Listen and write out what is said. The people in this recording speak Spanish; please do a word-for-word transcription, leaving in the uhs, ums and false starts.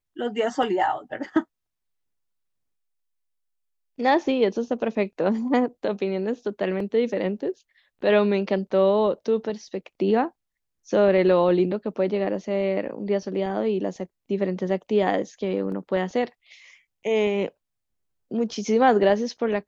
los días soleados, ¿verdad? No, sí, eso está perfecto. Opiniones totalmente diferentes, pero me encantó tu perspectiva sobre lo lindo que puede llegar a ser un día soleado y las ac- diferentes actividades que uno puede hacer. Eh, Muchísimas gracias por la